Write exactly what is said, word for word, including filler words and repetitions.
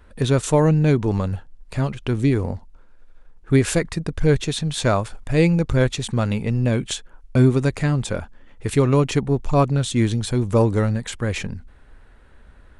is a foreign nobleman, Count de Ville, who effected the purchase himself, paying the purchase money in notes over the counter, if your lordship will pardon us using so vulgar an expression.